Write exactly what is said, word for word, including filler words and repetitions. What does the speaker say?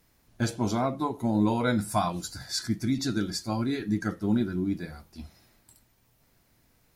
È sposato con Lauren Faust, scrittrice delle storie di cartoni da lui ideati.